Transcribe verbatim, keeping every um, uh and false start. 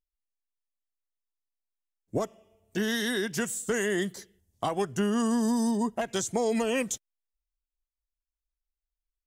What did you think I would do at this moment?